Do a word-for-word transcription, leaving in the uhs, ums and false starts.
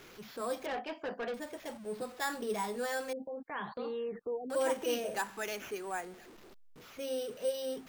y creo que fue por eso que se puso tan viral nuevamente el caso. Sí, tuvo muchas críticas por eso igual. Sí, y